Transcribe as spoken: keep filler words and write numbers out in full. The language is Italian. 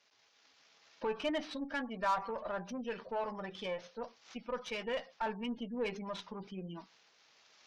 Poiché nessun candidato raggiunge il quorum richiesto, si procede al ventiduesimo scrutinio.